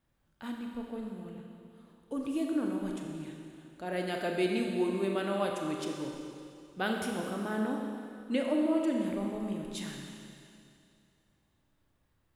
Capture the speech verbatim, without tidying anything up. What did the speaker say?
An pok onyuola. Ondiegno nowacho niya, kara nyaka bed ni wuonu ema nowacho wechego. Bang' timo kamano, ne omonjo Nyarombo mi ochano.